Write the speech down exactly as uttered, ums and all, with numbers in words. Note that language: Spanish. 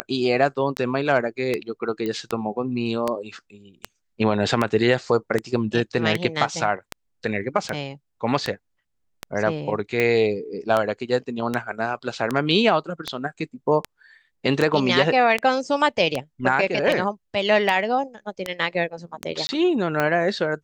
y era todo un tema y la verdad que yo creo que ella se tomó conmigo y, y, y bueno, esa materia ya fue prácticamente tener que Imagínate. pasar, tener que pasar, Sí, como sea, ¿verdad? sí, Porque eh, la verdad que ella tenía unas ganas de aplazarme a mí y a otras personas que tipo, entre y nada comillas, que ver con su materia, nada porque que que tengas ver. un pelo largo no, no tiene nada que ver con su materia. Sí, no, no era eso, era